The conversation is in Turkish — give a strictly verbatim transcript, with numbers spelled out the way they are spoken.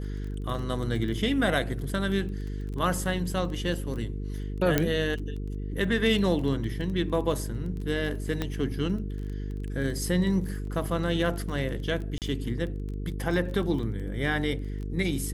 anlamına geliyor. Şeyi merak ettim. Sana bir varsayımsal bir şey sorayım. Tabii. Yani, e, ebeveyn olduğunu düşün. Bir babasın ve senin çocuğun e, senin kafana yatmayacak bir şekilde bir talepte bulunuyor. Yani neyse